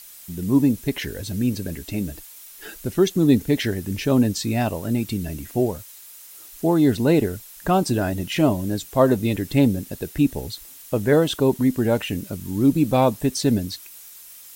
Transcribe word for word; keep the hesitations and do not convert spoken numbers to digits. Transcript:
the moving picture as a means of entertainment. The first moving picture had been shown in Seattle in eighteen ninety-four. Four years later, Considine had shown, as part of the entertainment at the People's, a Veriscope reproduction of Ruby Bob Fitzsimmons'